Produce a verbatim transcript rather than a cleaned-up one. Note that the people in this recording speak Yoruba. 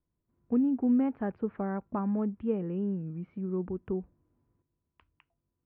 Onígun mẹ́ta tó farapamọ́ díẹ̀ lẹ́yìn ìrísí roboto.